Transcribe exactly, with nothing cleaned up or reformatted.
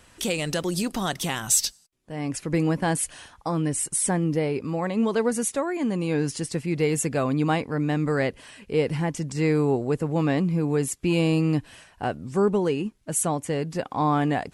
K N W Podcast. Thanks for being with us on this Sunday morning. Well, there was a story in the news just a few days ago, and you might remember it. It had to do with a woman who was being uh, verbally assaulted on